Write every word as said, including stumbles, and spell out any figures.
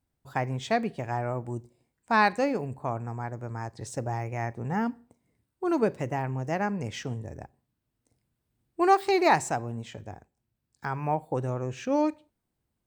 آخرین شبی که قرار بود فردای اون کارنامه رو به مدرسه برگردونم، اونو به پدر مادرم نشون دادم. اونا خیلی عصبانی شدن. اما خدا رو شکر